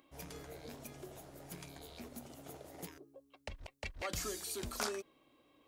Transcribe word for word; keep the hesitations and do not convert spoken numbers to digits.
My tricks are clean.